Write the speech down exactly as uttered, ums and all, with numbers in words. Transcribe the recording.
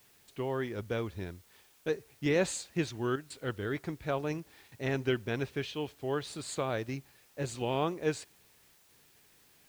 story about him. But yes, his words are very compelling and they're beneficial for society as long as